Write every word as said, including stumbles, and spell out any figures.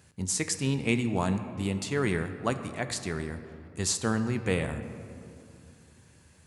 In sixteen eighty-one, the interior, like the exterior, is sternly bare.